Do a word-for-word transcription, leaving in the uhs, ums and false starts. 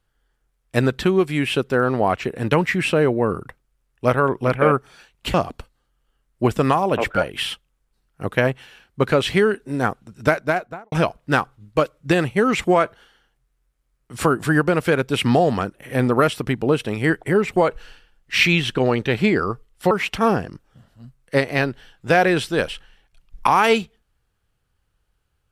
And the two of you sit there and watch it, and don't you say a word. Let her let okay. her cup with the knowledge okay. base, okay? Because here now that that that'll help. Now, but then here's what for for your benefit at this moment, and the rest of the people listening. Here here's what she's going to hear first time, mm-hmm. and, and that is this: I